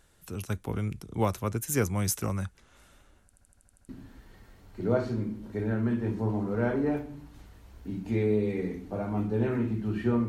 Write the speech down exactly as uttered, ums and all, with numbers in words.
że tak powiem, łatwa decyzja z mojej strony. Que lo hacen generalmente en forma honoraria y que para mantener una institución